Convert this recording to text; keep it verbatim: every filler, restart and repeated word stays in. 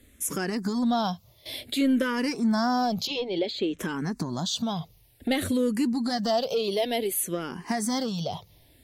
Sıxara qılma, cindara inan, cin ilə şeytana dolaşma. Məxluqi bu qədər eyləmə risva, həzər eylə.